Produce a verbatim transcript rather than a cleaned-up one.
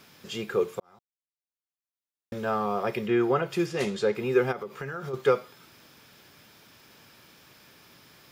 G-code file. And uh, I can do one of two things. I can either have a printer hooked up